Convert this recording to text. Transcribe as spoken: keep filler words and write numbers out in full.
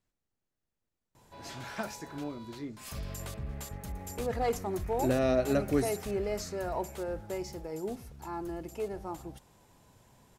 Dat is hartstikke mooi om te zien. Ik ben Greet van der Pol la, la en ik geef hier les op P C B Hoef aan de kinderen van groep